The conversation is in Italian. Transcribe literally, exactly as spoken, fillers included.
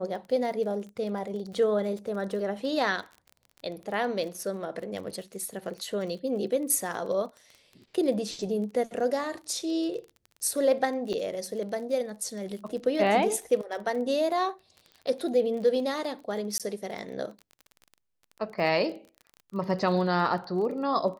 che appena arriva il tema religione, il tema geografia, entrambe insomma prendiamo certi strafalcioni, quindi pensavo, che ne dici di interrogarci sulle bandiere, sulle bandiere nazionali, del tipo io ti Ok, descrivo una bandiera e tu devi indovinare a quale mi sto riferendo. ok. Ma facciamo una a turno